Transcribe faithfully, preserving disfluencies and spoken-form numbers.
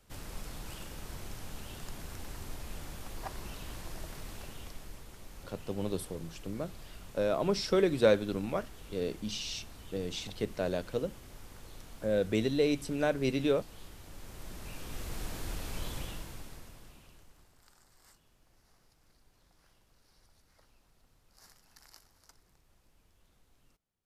Hatta bunu da sormuştum ben. Ee, ama şöyle güzel bir durum var. Ee, iş e, şirketle alakalı. Ee, belirli eğitimler veriliyor.